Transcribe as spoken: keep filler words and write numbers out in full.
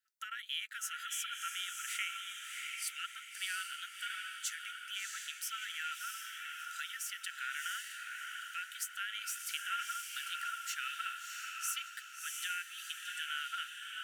उत्तर एकसहस्रतमे वर्षे स्वातन्त्र्यानन्तरं झटित्येव हिंसायाः भयस्य च कारणात् पाकिस्ताने स्थिताः अधिकांशाः सिख् पञ्जाबी हिन्दुजनाः